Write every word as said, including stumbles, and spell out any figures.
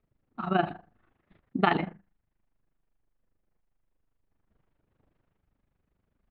A ver, dale.